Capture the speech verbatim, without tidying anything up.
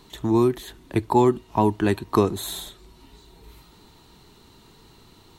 His words echoed out like a curse.